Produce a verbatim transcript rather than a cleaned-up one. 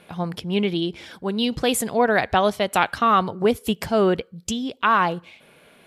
home community when you place an order at bellafit dot com with the code D I